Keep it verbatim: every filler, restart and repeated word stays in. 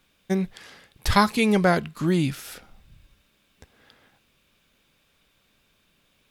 talking about grief.